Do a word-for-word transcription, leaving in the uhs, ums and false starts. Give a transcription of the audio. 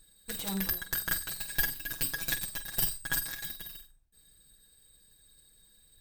The jungle.